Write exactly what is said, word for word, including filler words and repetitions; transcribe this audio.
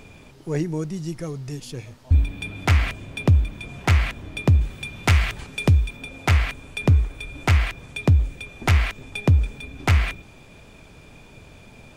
वही मोदी जी का उद्देश्य है।